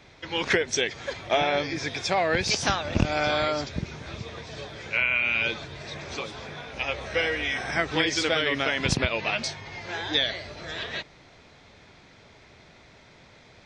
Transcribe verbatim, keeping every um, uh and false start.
More cryptic. Um, he's a guitarist. Guitarist. Uh, uh, sorry, a very. How can he's in a very famous metal band. Right. Yeah.